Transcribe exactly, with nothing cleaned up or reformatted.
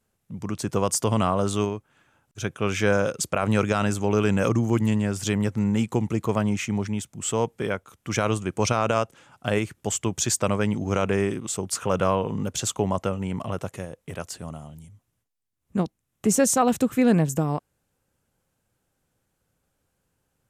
budu citovat z toho nálezu, řekl, že správní orgány zvolili neodůvodněně zřejmě ten nejkomplikovanější možný způsob, jak tu žádost vypořádat, a jejich postup při stanovení úhrady soud shledal nepřezkoumatelným, ale také iracionálním. No, ty ses ale v tu chvíli nevzdal.